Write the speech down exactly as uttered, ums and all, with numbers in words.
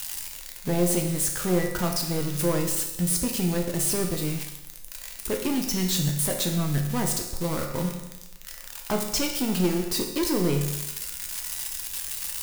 raising his clear, cultivated voice and speaking with acerbity, for inattention at such a moment was deplorable, of taking you to Italy.